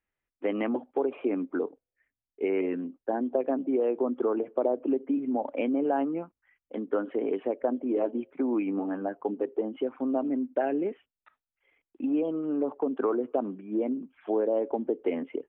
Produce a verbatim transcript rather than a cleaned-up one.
Tenemos, por ejemplo, eh, tanta cantidad de controles para atletismo en el año, entonces esa cantidad distribuimos en las competencias fundamentales y en los controles también fuera de competencia.